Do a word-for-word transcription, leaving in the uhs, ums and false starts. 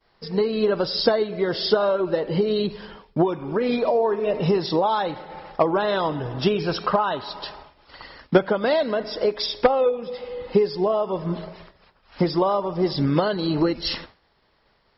need of a Savior so that he would reorient his life around Jesus Christ. The commandments exposed his love of his love of his money, which